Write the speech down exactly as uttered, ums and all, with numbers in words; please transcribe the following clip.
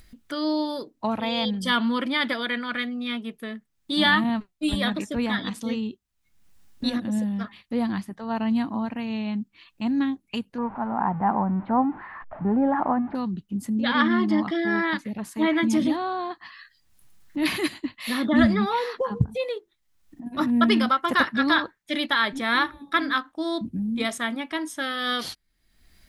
Itu Oren. jamurnya ada oren-orennya gitu. Iya, nah, iya aku itu suka yang itu. asli. Iya, aku suka. Itu yang asli tuh warnanya oren. Enak itu kalau ada oncom, belilah oncom, bikin sendiri. Gak ada, Kak. Aku kasih resepnya. Lain aja ya. Gak ada oncom sini. Oh, hmm, tapi gak apa-apa, Kak. Kakak cerita aja. Kan aku hmm. biasanya kan se